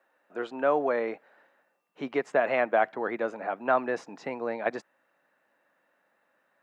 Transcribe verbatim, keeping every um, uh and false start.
There's no way he gets that hand back to where he doesn't have numbness and tingling. I just